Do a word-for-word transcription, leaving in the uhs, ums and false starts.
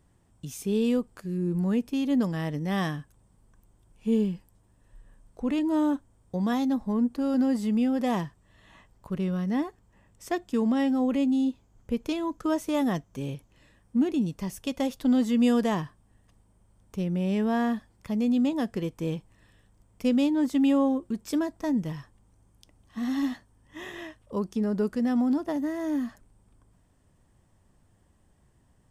威勢よく燃えているのがあるな。へえ、これがお前の本当の寿命だ。これはな、さっきお前が俺にペテンを食わせやがって無理に助けた人の寿命だ。てめえは金に目がくれて、てめえの寿命を売っちまったんだ。ああ、お気の毒なものだな。